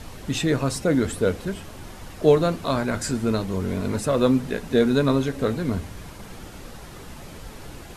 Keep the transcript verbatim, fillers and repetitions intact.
bir şeyi hasta göstertir. Oradan ahlaksızlığına doğru yani. Mesela adamı devreden alacaklar değil mi?